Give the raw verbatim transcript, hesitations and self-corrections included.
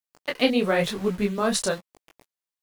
At any rate, it would be most